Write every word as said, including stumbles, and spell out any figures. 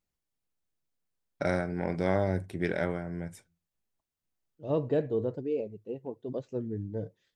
آه، الموضوع كبير قوي عامة. اه بجد، وده طبيعي يعني. التاريخ مكتوب اصلا من